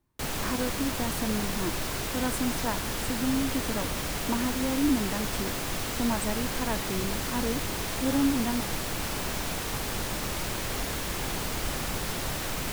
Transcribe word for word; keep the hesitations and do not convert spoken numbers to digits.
भारतनि दा साननिहा सरासनस्रा सुबुंनि गेजेराव माहारियारि मोन्दांथि, समाजारि फाराग गैयै आरो धोरोम उदां